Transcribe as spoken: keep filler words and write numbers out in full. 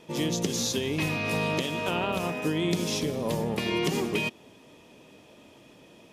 just to see an Opry show.